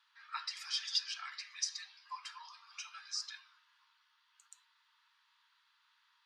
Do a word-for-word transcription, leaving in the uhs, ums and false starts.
Antifaschistische Aktivistin, Autorin und Journalistin.